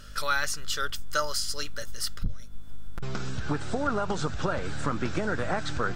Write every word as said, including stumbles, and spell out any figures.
class in church fell asleep at this point. With four levels of play, from beginner to expert,